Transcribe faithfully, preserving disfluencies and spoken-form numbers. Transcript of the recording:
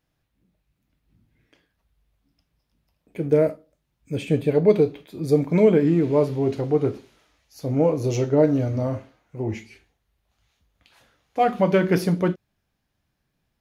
Когда начнете работать, тут замкнули, и у вас будет работать само зажигание на ручке. Так, моделька симпатичная.